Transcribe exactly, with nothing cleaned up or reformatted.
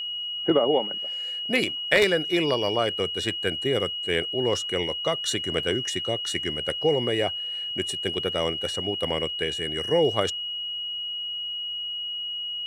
Hyvää huomenta. Niin, eilen illalla laitoitte sitten tiedotteen ulos kello kaksikymmentäyksi kaksikymmentäkolme ja nyt sitten kun tätä on tässä muutamaan otteeseen jo rouhaistu,